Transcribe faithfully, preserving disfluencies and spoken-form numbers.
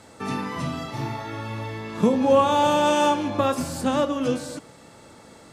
Como han pasado los